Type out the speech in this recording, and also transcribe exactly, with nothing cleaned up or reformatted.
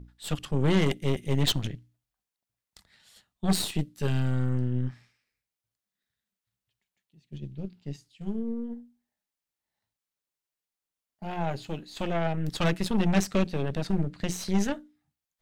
se retrouver et, et, et d'échanger. Ensuite, euh... qu'est-ce que j'ai d'autres questions? Ah, sur, sur, la, sur la question des mascottes, la personne me précise